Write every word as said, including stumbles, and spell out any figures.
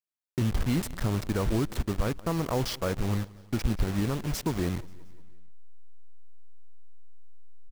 In Triest kam es wiederholt zu gewaltsamen Ausschreitungen zwischen Italienern und Slowenen.